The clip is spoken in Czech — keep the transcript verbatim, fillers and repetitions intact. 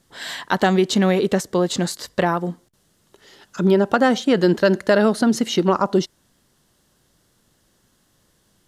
A tam většinou je i ta společnost v právu. A mě napadá ještě jeden trend, kterého jsem si všimla, a to,